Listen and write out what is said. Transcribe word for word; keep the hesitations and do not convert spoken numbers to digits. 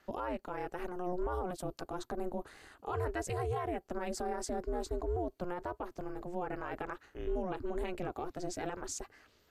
aikaa ja tähän on ollut mahdollisuutta, koska niin kuin, onhan tässä ihan järjettömän isoja asioita myös niin kuin muuttunut ja tapahtunut niin kuin vuoden aikana mulle mun henkilökohtaisessa elämässä.